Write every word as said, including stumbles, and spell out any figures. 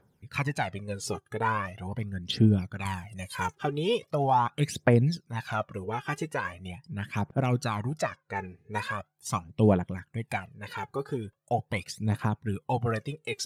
ค่าใช้จ่ายเป็นเงินสดก็ได้หรือว่าเป็นเงินเชื่อก็ได้นะครับคราวนี้ตัว expense นะครับหรือว่าค่าใช้จ่ายเนี่ยนะครับเราจะรู้จักกันนะครับสองตัวหลักๆด้วยกันนะครับก็คือ โอ พี อี เอ็กซ์ นะครับหรือ operating expense